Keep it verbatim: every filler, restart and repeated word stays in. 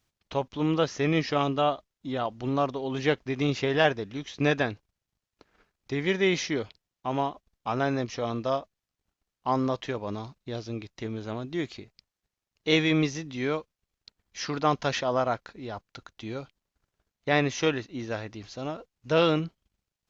Toplumda senin şu anda ya bunlar da olacak dediğin şeyler de lüks. Neden? Devir değişiyor. Ama anneannem şu anda anlatıyor bana yazın gittiğimiz zaman diyor ki evimizi diyor şuradan taş alarak yaptık diyor. Yani şöyle izah edeyim sana. Dağın